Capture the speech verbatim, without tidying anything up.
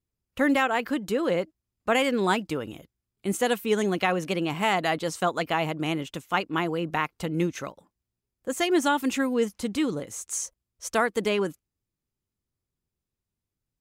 Turned out I could do it, but I didn't like doing it. Instead of feeling like I was getting ahead, I just felt like I had managed to fight my way back to neutral. The same is often true with to-do lists. Start the day with